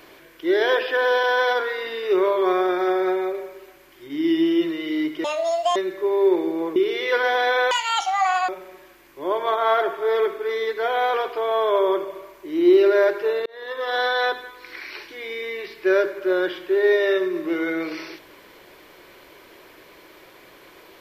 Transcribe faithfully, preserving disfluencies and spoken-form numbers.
Testémből